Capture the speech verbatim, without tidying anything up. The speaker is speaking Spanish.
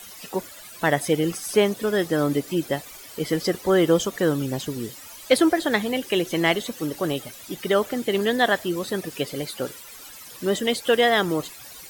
para ser el centro desde donde Tita es el ser poderoso que domina su vida. Es un personaje en el que el escenario se funde con ella, y creo que en términos narrativos enriquece la historia. No es una historia de amor,